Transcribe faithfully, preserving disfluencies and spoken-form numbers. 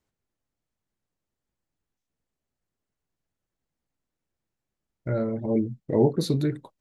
أه هقول لك أبو بكر الصديق.